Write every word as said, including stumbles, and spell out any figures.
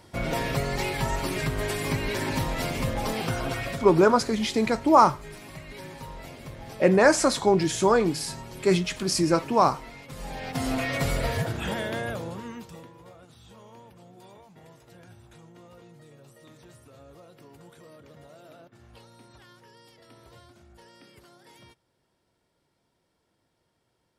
Problemas que a gente tem que atuar. É nessas condições que a gente precisa atuar.